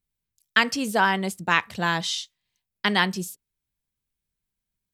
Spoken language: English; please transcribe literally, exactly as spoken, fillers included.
anti-Zionist backlash and anti